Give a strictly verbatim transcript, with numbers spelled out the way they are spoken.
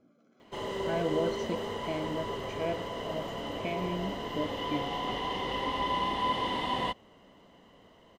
I was sick and tired of hearing about you.